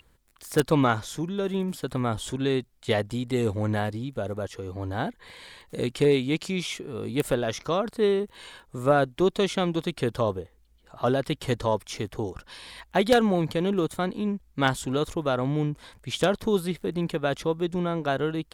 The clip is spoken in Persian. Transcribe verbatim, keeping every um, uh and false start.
سه تا محصول داریم، سه تا محصول جدید هنری برای بچهای هنر که یکیش یه فلش کارته و دو تاش هم دو تا کتابه، حالت کتاب چطور. اگر ممکنه لطفاً این محصولات رو برامون بیشتر توضیح بدین که بچه‌ها بدونن قراره